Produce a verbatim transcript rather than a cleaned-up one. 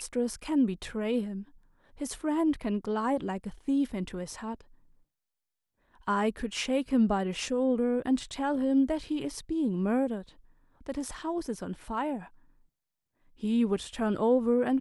Dexterous can betray him, his friend can glide like a thief into his hut. I could shake him by the shoulder and tell him that he is being murdered, that his house is on fire. He would turn over and